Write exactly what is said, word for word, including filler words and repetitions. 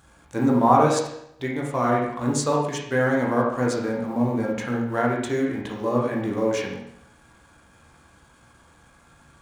Then the modest, dignified, unselfish bearing of our president among them turned gratitude into love and devotion.